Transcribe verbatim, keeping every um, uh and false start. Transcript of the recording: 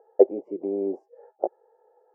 like E T Bs,